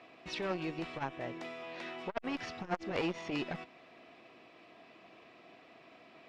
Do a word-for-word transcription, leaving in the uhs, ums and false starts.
Industrial U V flatbed. What makes plasma A C a